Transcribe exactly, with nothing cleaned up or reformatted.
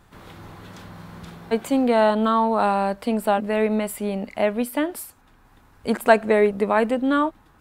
I think uh, now uh, things are very messy in every sense. It's like very divided now.